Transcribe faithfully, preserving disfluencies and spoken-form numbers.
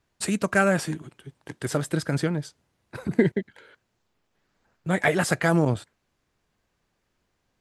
Sí, tocadas, sí, te, te sabes tres canciones. No, ahí ahí las sacamos.